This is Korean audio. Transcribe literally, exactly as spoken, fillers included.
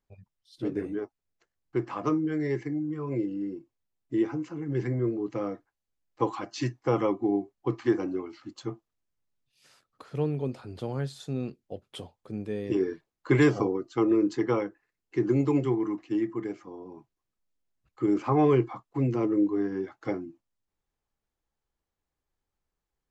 네네. 왜냐면 그 다섯 명의 생명이 이 한 사람의 생명보다 더 가치 있다라고 어떻게 단정할 수 있죠? 그런 건 단정할 수는 없죠. 근데 예. 저, 그래서 저는 제가 이렇게 능동적으로 개입을 해서 그 상황을 바꾼다는 거에 약간